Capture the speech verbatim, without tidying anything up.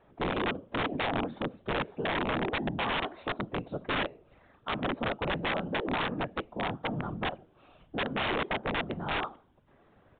ஸ்டேல் dimensional ஸ்பேஸ்ல எந்த direction சுத்திட்டு இருக்கு அப்படின்னு சொல்லக்கூடியது வந்து மேக்னெட்டிக் குவாண்டம் நம்பர். இந்த வேல்யூ பார்த்தீங்க அப்படின்னா